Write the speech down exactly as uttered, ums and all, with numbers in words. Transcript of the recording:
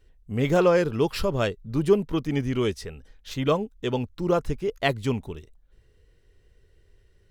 মেঘালয়ের লোকসভায় দুজন প্রতিনিধি রয়েছেন, শিলং এবং তুরা থেকে একজন করে।